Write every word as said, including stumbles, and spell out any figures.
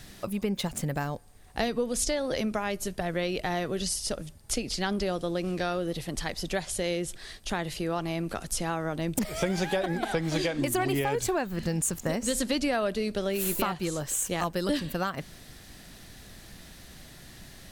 What have you been chatting about? Uh, well, we're still in Brides of Bury. Uh, we're just sort of teaching Andy all the lingo, the different types of dresses. Tried a few on him, got a tiara on him. Things are getting, things are getting. Is there weird. Any photo evidence of this? There's a video, I do believe. Fabulous. Yes. Yeah. I'll be looking for that.